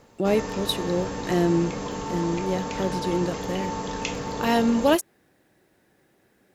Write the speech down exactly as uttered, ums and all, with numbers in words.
Why Portugal? Um, and yeah, how did you end up there? Um, well, I